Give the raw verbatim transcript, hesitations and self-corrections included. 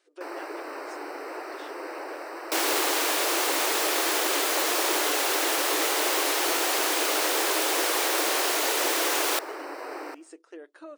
but nothing else. Release a clear code